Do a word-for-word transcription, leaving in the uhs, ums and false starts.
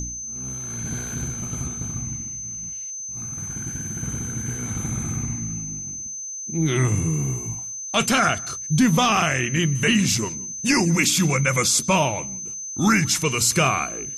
Attack! Divine invasion! You wish you were never spawned! Reach for the sky!